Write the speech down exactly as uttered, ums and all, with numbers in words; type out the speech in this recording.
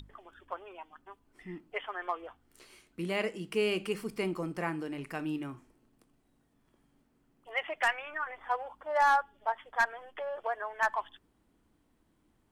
como suponíamos, ¿no? Sí. Eso me movió. Pilar, ¿y qué, qué fuiste encontrando en el camino? En ese camino, en esa búsqueda, básicamente, bueno, una construcción